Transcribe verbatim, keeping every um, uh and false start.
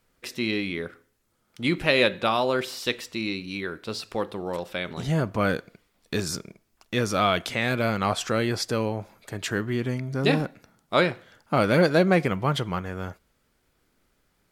sixty a year. You pay a dollar sixty a year to support the royal family. Yeah, but is is uh, Canada and Australia still contributing to yeah. that? Oh yeah. Oh, they're they're making a bunch of money then.